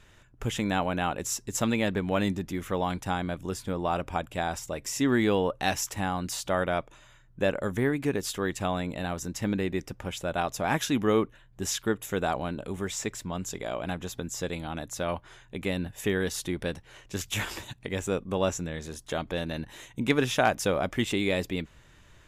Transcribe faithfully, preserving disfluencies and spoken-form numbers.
pushing that one out. It's it's something I've been wanting to do for a long time. I've listened to a lot of podcasts like Serial, S-Town, Startup that are very good at storytelling, and I was intimidated to push that out. So I actually wrote the script for that one over six months ago, and I've just been sitting on it. So again, fear is stupid. Just jump. I guess the, the lesson there is just jump in and, and give it a shot. So I appreciate you guys being